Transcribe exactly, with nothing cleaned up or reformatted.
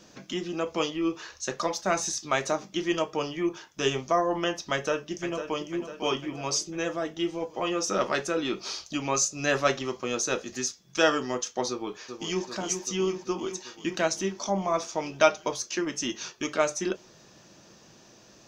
given up on you, circumstances might have given up on you, the environment might have given up on you, but you must never give up on yourself. I tell you, you must never give up on yourself. It is very much possible. You can still do it. You can still come out from that obscurity. You can still